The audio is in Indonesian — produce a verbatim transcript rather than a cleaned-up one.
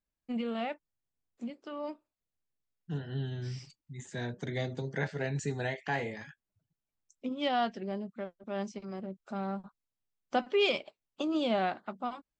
di lab gitu. Mm-mm. Bisa tergantung preferensi mereka ya. Iya, tergantung preferensi mereka. Tapi ini ya, apa?